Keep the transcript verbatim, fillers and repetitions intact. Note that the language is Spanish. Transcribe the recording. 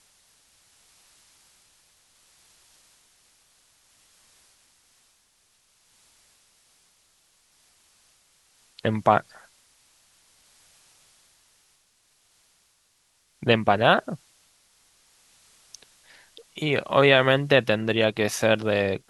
Empa- ¿De empanada? Y obviamente tendría que ser de